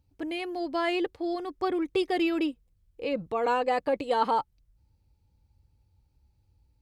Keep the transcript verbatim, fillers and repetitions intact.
अपने mobile phone उप्पर उल्टी करी ओड़ी। एह् बड़ा गै घटिया हा।